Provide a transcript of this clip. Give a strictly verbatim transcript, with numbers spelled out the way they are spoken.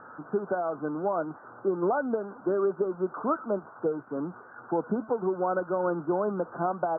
two thousand one, in London, there is a recruitment station for people who want to go and join the combat